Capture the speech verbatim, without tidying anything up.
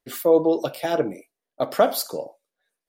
Froebel Academy, a prep school.